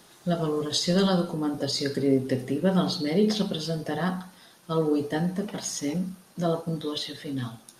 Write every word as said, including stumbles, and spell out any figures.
La valoració de la documentació acreditativa dels mèrits representarà el huitanta per cent de la puntuació final.